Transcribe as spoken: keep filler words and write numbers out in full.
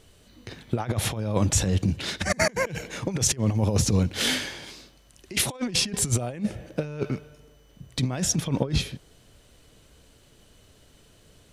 Lagerfeuer und Zelten, um das Thema nochmal rauszuholen. Ich freue mich, hier zu sein. Äh, die meisten von euch